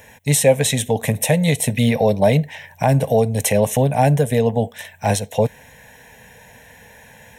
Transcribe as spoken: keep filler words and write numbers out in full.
These services will continue to be online and on the telephone and available as a podcast.